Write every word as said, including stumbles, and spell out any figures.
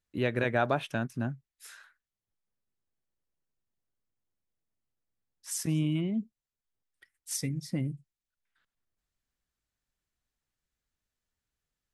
e agregar bastante, né? Sim, sim, sim.